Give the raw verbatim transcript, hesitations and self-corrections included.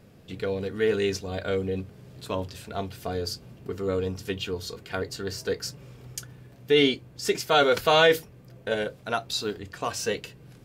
you go on, it really is like owning twelve different amplifiers with their own individual sort of characteristics. The sixty-five oh five, uh, an absolutely classic